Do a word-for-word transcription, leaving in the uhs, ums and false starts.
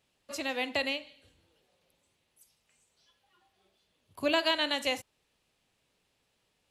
వచ్చిన వెంటనే కులగణన చేస్తారు.